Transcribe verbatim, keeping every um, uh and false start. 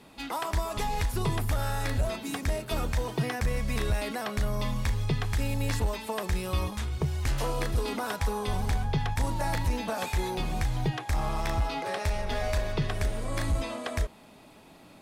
I'ma get too fine, no be makeup, oh. Yeah, baby, lie down, no. Finish work for me, oh. Oh, tomato, put that thing back, oh. Ah, baby.